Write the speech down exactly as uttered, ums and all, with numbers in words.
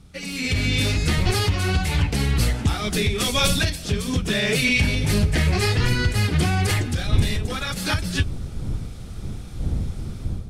I'll be overlit today. Tell me what I've got to